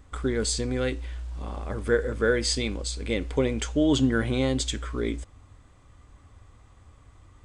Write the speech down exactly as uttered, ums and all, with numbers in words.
Creo Simulate uh, are, very, are very seamless. Again, putting tools in your hands to create